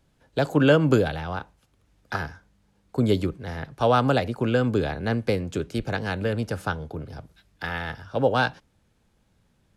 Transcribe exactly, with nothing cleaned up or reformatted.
แล้วคุณเริ่มเบื่อแล้วอะอ่ะคุณอย่าหยุดนะฮะเพราะว่าเมื่อไหร่ที่คุณเริ่มเบื่อนั่นเป็นจุดที่พนักงานเริ่มที่จะฟังคุณครับอ่าเขาบอกว่า